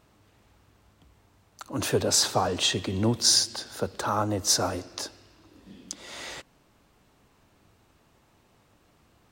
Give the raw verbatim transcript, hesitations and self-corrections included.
und für das Falsche genutzt, vertane Zeit.